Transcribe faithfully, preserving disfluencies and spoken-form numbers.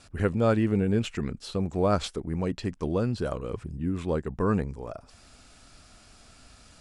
We have not even an instrument, some glass that we might take the lens out of and use like a burning glass.